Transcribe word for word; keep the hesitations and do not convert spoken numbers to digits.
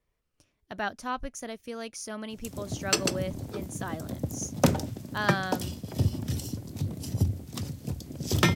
about topics that I feel like so many people struggle with in silence. Um,